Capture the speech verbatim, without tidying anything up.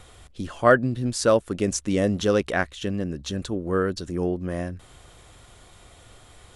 He hardened himself against the angelic action and the gentle words of the old man.